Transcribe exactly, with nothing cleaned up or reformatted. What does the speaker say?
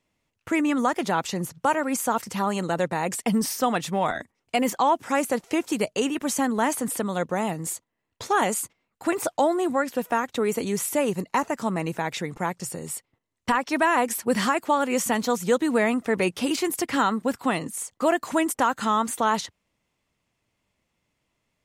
premium luggage options, buttery soft Italian leather bags, and so much more. And is all priced at fifty to eighty percent less than similar brands. Plus, Quince only works with factories that use safe and ethical manufacturing practices. Pack your bags with high-quality essentials you'll be wearing for vacations to come with Quince. Go to quince dot com slash